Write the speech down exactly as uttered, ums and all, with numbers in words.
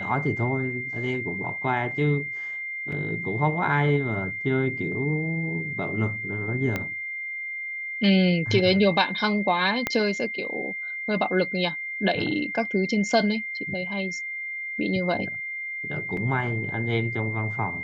nhỏ thì thôi anh em cũng bỏ qua chứ ờ, cũng không có ai mà chơi kiểu bạo lực nữa giờ. Ừ, chị thấy nhiều bạn hăng quá ấy, chơi sẽ kiểu hơi bạo lực nhỉ, đẩy các thứ trên sân ấy, chị thấy hay bị như vậy. Dạ, cũng may anh em trong văn phòng